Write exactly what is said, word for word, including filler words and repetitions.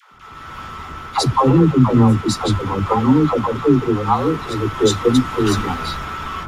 Es poden acompanyar oficis de vot, però no cal que porti al tribunal les liquidacions provisionals.